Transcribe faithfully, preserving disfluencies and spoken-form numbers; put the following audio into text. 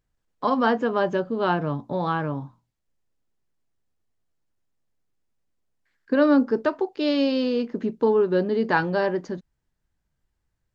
어, 맞아, 맞아. 그거 알아. 어, 알아. 그러면 그 떡볶이 그 비법을 며느리도 안 가르쳐